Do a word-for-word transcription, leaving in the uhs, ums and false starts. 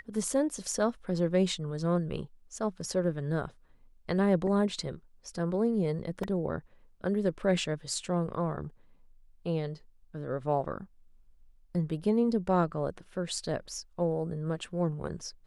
But the sense of self-preservation was on me, self-assertive enough, and I obliged him, stumbling in at the door under the pressure of his strong arm and of the revolver, and beginning to boggle at the first steps, old and much worn ones.